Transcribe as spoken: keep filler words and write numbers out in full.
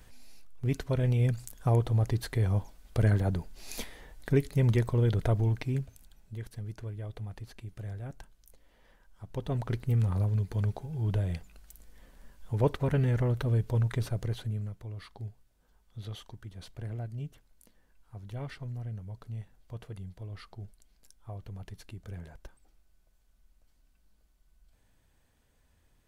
Vytvorenie automatického prehľadu. Kliknem kdekoľvek do tabuľky, kde chcem vytvoriť automatický prehľad a potom kliknem na hlavnú ponuku údaje. V otvorenej roletovej ponuke sa presuniem na položku Zoskupiť a sprehľadniť a v ďalšom norenom okne potvrdím položku Automatický prehľad.